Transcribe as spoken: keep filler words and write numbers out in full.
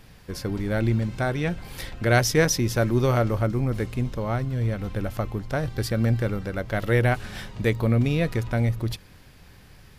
de seguridad alimentaria. Gracias y saludos a los alumnos de quinto año y a los de la facultad, especialmente a los de la carrera de economía que están escuchando.